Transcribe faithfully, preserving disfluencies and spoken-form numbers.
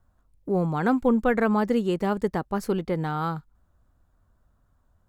உன் மனம் புண்படற மாதிரி ஏதாவது தப்பா சொல்லிட்டேனா?